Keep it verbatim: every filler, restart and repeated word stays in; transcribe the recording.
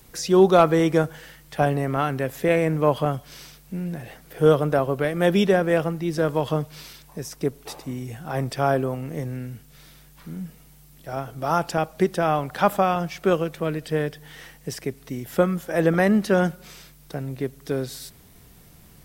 Yoga-Wege, Teilnehmer an der Ferienwoche hören darüber immer wieder während dieser Woche. Es gibt die Einteilung in ja, Vata, Pitta und Kapha Spiritualität. Es gibt die fünf Elemente. Dann gibt es